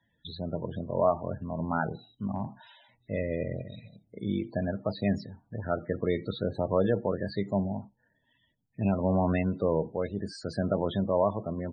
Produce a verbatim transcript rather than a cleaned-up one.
sesenta por ciento bajo es normal, ¿no? Eh, y tener paciencia, dejar que el proyecto se desarrolle, porque así como en algún momento puedes ir sesenta por ciento abajo, también